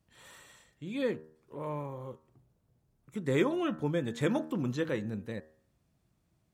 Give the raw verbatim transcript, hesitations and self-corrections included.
이게 어, 그 내용을 보면 제목도 문제가 있는데